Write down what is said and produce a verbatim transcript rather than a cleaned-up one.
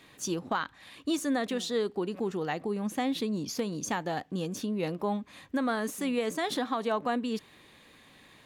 计划，意思呢就是鼓励雇主来雇佣三十岁以下的年轻员工。那么四月三十号就要关闭